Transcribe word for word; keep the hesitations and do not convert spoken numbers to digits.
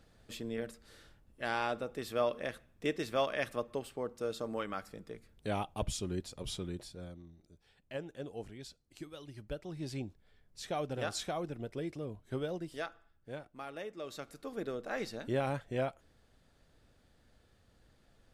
Ja, dat is wel echt, dit is wel echt wat topsport uh, zo mooi maakt, vind ik. Ja, absoluut, absoluut. Um, en, en overigens, geweldige battle gezien. Schouder aan ja. schouder met Laidlaw. Geweldig. Ja, ja. Maar Laidlaw zakte toch weer door het ijs, hè? Ja, ja.